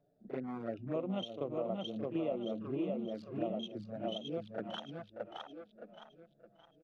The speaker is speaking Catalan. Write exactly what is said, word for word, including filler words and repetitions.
en les normes sobre la garantia i el risc de la subvenció.